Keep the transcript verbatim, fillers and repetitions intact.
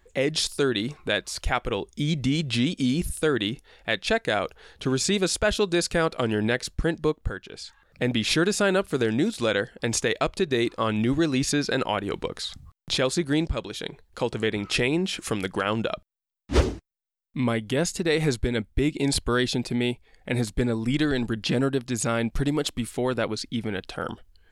EDGE thirty, that's capital E D G E thirty, at checkout to receive a special discount on your next print book purchase. And be sure to sign up for their newsletter and stay up to date on new releases and audiobooks. Chelsea Green Publishing, cultivating change from the ground up. My guest today has been a big inspiration to me and has been a leader in regenerative design pretty much before that was even a term.